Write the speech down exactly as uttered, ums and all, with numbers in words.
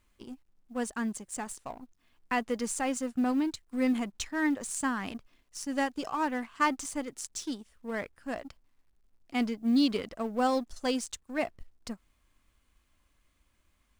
was unsuccessful. At the decisive moment, Grim had turned aside, so that the otter had to set its teeth where it could, and it needed a well-placed grip to